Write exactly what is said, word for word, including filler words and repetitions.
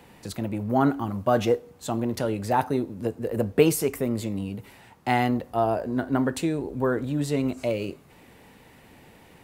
It's going to be one on a budget, so I'm going to tell you exactly the, the, the basic things you need. And uh, n number two, we're using a